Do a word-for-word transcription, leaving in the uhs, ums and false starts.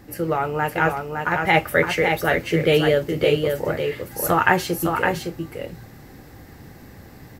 too long. Like, too I, long. Like I, I pack for I trips like, like the day like of the day, day of the day before. So I should be so good. I should be good.